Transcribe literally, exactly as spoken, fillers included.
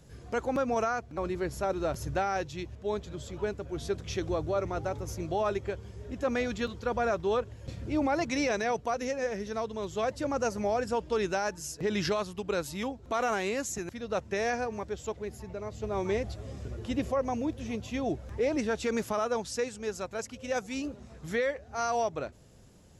Para comemorar o aniversário da cidade, ponte dos cinquenta por cento que chegou agora, uma data simbólica, e também o Dia do Trabalhador. E uma alegria, né? O padre Reginaldo Manzotti é uma das maiores autoridades religiosas do Brasil, paranaense, filho da terra, uma pessoa conhecida nacionalmente, que de forma muito gentil, ele já tinha me falado há uns seis meses atrás que queria vir ver a obra.